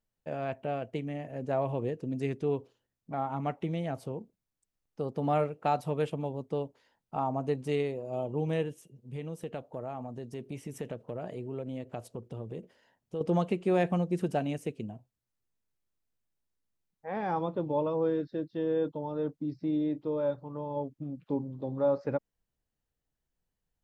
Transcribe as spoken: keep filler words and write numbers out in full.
একটা টিমে যাওয়া হবে। তুমি যেহেতু আমার টিমেই আছো, তো তোমার কাজ হবে সম্ভবত আমাদের যে রুমের ভেন্যু সেট আপ করা, আমাদের যে পিসি সেট আপ করা, এগুলো নিয়ে কাজ করতে হবে। তো তোমাকে কেউ এখনো কিছু জানিয়েছে কিনা? হ্যাঁ, আমাকে বলা হয়েছে যে তোমাদের পিসি তো এখনো উম, তো তোমরা সেট